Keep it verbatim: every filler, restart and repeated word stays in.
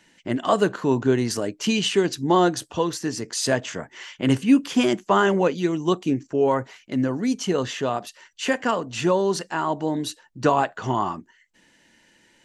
and other cool goodies like t-shirts, mugs, posters, et cetera. And if you can't find what you're looking for in the retail shops, check out joels albums dot com.